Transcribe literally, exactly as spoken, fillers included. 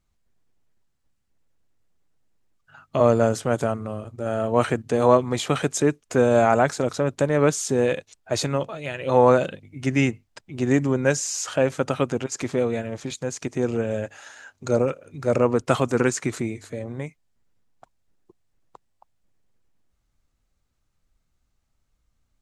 اه لا، سمعت عنه. ده واخد، هو مش واخد صيت آه، على عكس الأقسام التانية، بس آه، عشان هو يعني هو جديد جديد، والناس خايفة تاخد الريسك فيه أوي، يعني مفيش ناس كتير آه، جر... جربت تاخد الريسك فيه، فاهمني؟